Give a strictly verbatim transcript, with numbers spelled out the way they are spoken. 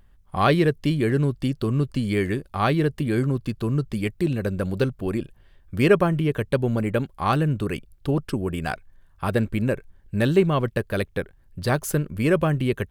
ஆயிரத்தி எழுநூத்தி தொண்ணூத்தி ஏழு ஆயிரத்தி எழுநூத்தி தொண்ணூத்தி எட்டில் நடந்த முதல் போரில் வீரபாண்டிய கட்டபொம்மனிடம் ஆலன் துரை தோற்று ஓடினார், அதன் பின்னர் நெல்லை மாவட்டக் கலெக்டர் ஜாக்சன் வீரபாண்டிய கட்டபொம்மனிடம்.